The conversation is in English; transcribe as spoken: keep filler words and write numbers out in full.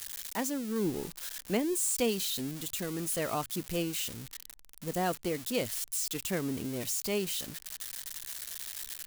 As a rule, men's station determines their occupation, without their gifts determining their station.